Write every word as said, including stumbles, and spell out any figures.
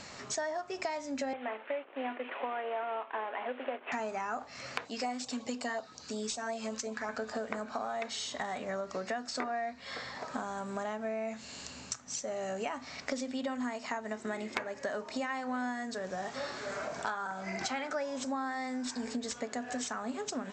So I hope you guys enjoyed my first nail tutorial. Um, I hope you guys try it out. You guys can pick up the Sally Hansen Crackle Coat nail polish at your local drugstore, um, whatever. So yeah, because if you don't like have enough money for like the O P I ones or the um, China Glaze ones, you can just pick up the Sally Hansen one.